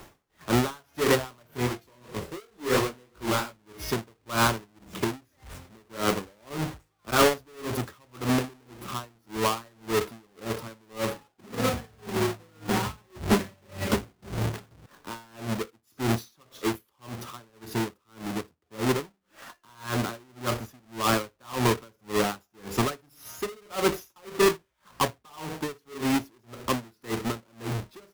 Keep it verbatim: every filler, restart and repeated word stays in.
And last year they had my favorite song of the whole year when they collabed with Simple Plan and with Case, Make Where I Belong. And I was able to cover them many, many times live with, you know, All Time Love. And it's been such a fun time every single time we get to play them. And I even got to see them live at Download Festival last year. So like to say that I'm excited about this release is an understatement, and they just